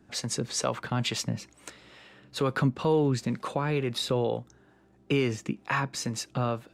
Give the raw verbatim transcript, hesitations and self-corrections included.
sense of self-consciousness. So a composed and quieted soul is the absence of